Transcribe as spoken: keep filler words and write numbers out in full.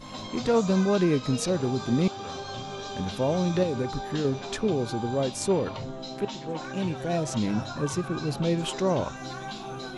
He told them what he had concerted with the Negro, and the following day they procured tools of the right sort, fit to break any fastening as if it was made of straw.